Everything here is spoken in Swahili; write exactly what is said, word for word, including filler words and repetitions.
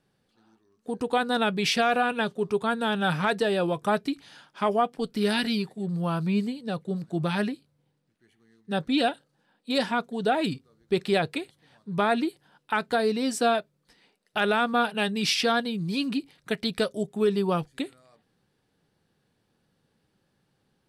kutokana na bishara na kutokana na haja ya wakati hawapo tayari kumwamini na kumkubali. Na pia ye hakudai peke yake, bali akaeleza alama na nishani nyingi katika ukweli wake.